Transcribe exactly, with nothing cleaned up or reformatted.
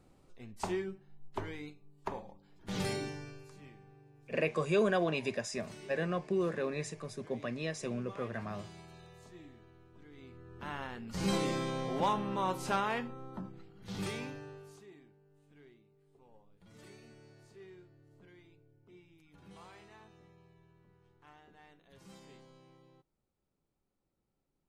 In two, three, four. Recogió una bonificación, pero no pudo reunirse con su compañía según lo programado. And one more time.